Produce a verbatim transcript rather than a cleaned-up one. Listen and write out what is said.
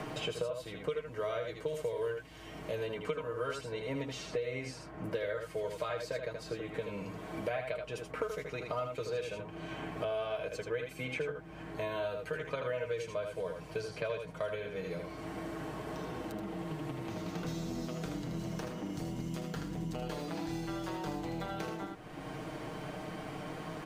yourself. So you put it in drive, you pull forward, and then you put it in reverse, and the image stays there for five seconds, so you can back up just perfectly on position. Uh, it's a great feature and a pretty clever innovation by Ford. This is Kelly from Car Data Video.